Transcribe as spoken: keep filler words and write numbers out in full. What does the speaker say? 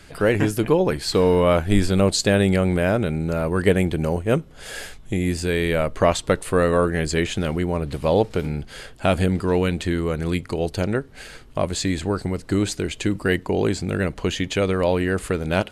Right, he's the goalie. So uh, he's an outstanding young man, and uh, we're getting to know him. He's a uh, prospect for our organization that we want to develop and have him grow into an elite goaltender. Obviously, he's working with Goose. There's two great goalies, and they're going to push each other all year for the net.